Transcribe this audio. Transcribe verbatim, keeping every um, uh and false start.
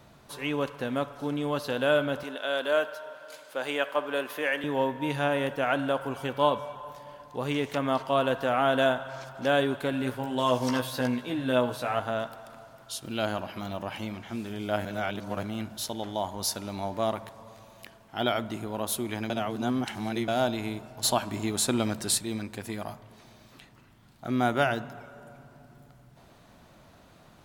والتمكن وسلامة الآلات، فهي قبل الفعل وبها يتعلق الخطاب، وهي كما قال تعالى: لا يكلف الله نفسا إلا وسعها. بسم الله الرحمن الرحيم. الحمد لله الأعلى البرمين، صلى الله وسلم وبارك على عبده ورسوله نبينا محمد وآله وصحبه وسلم تسليما كثيرا. أما بعد،